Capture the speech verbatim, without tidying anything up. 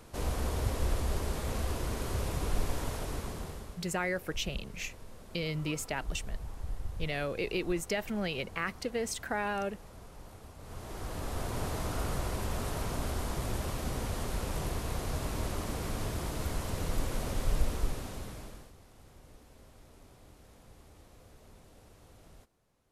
desire for change in the establishment. You know, it, it was definitely an activist crowd.